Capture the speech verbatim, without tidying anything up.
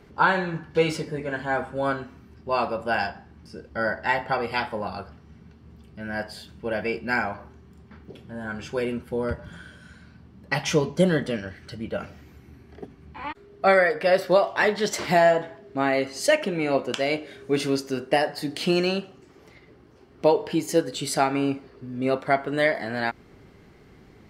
I'm basically going to have one log of that, or add probably half a log, and that's what I've ate now. And then I'm just waiting for actual dinner dinner to be done. Alright guys, well, I just had my second meal of the day, which was the that zucchini boat pizza that you saw me meal prep in there, and then I